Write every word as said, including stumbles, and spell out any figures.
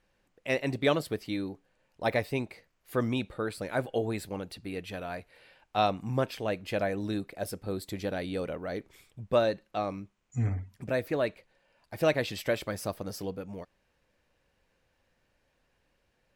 And, and to be honest with you, like, I think for me personally, I've always wanted to be a Jedi, um, much like Jedi Luke as opposed to Jedi Yoda, right? But um, mm. but I feel like I feel like I should stretch myself on this a little bit more.